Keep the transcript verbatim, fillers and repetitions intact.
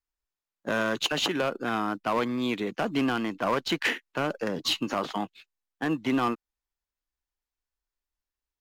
chashila tawani re ta dinane tawachik ta chinsa song and dinal